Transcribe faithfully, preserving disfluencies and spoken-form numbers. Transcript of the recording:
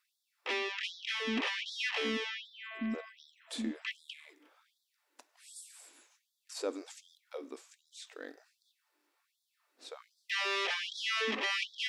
to seventh of the string. So